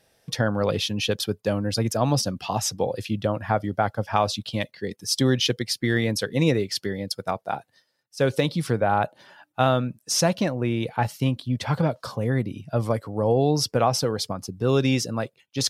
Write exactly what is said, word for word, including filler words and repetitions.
term relationships with donors. Like it's almost impossible. If you don't have your back of house, you can't create the stewardship experience or any of the experience without that. So thank you for that. Um, secondly, I think you talk about clarity of like roles, but also responsibilities and like just